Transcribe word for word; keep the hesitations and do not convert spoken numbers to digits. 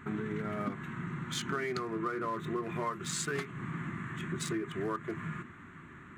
The uh, screen on the radar is a little hard to see, but you can see it's working.